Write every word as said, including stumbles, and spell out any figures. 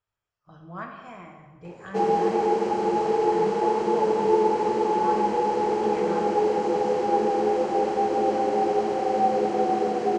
On one hand, they undeniably